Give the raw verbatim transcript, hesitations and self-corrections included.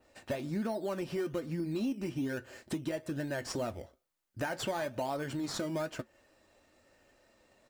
that you don't want to hear but you need to hear to get to the next level. That's why it bothers me so much.